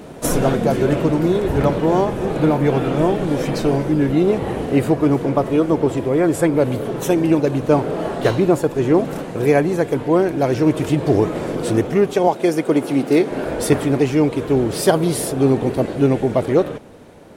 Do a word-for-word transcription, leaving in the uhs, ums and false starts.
C'est dans le cadre de l'économie, de l'emploi, de l'environnement. Nous fixons une ligne et il faut que nos compatriotes, nos concitoyens, les cinq millions d'habitants qui habitent dans cette région, réalisent à quel point la région est utile pour eux. Ce n'est plus le tiroir caisse des collectivités, c'est une région qui est au service de nos, de nos compatriotes.